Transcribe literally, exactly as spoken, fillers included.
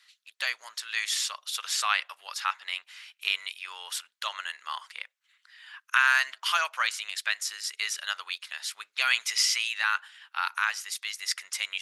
You don't want to lose sort of sight of what's happening in your sort of dominant market. And high operating expenses is another weakness. We're going to see that uh, as this business continues